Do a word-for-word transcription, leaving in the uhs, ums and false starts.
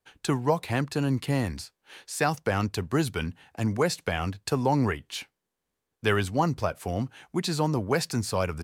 to Rockhampton and Cairns, southbound to Brisbane and westbound to Longreach. There is one platform which is on the western side of the